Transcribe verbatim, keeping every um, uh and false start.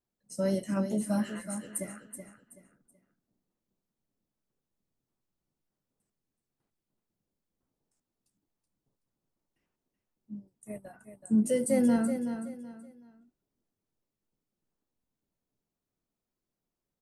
所以它不分寒暑假。嗯，对的，对的。你最近呢？